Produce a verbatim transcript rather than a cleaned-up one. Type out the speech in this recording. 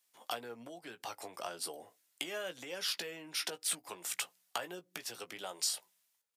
Eine Mogelpackung also. Eher Leerstellen statt Zukunft. Eine bittere Bilanz.